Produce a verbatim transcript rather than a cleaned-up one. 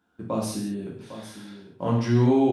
C'est pas assez en duo